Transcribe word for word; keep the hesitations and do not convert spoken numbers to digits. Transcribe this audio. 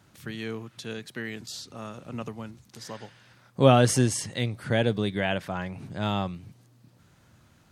for you to experience uh, another win at this level? Well, this is incredibly gratifying. Um,